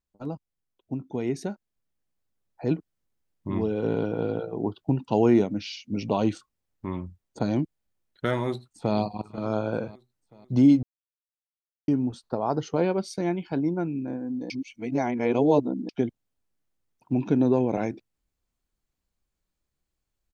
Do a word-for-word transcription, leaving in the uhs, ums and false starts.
مرحلة تكون كويسة، حلو، و إمم. وتكون قوية مش مش ضعيفة، إمم. فاهم؟ فاهم قصدك. ف دي دي مستبعدة شوية، بس يعني خلّينا ن ن مش بعيد يعني هيعوّض المشكلة، ممكن ندوّر عادي.